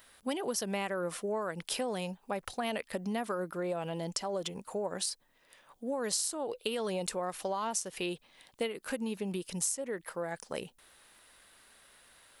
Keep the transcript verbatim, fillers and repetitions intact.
When it was a matter of war and killing, my planet could never agree on an intelligent course. War is so alien to our philosophy that it couldn't even be considered correctly.